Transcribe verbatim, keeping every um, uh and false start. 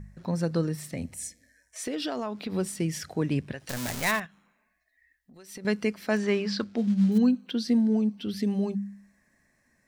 com os adolescentes. Seja lá o que você escolher para trabalhar, você vai ter que fazer isso por muitos e muitos e muitos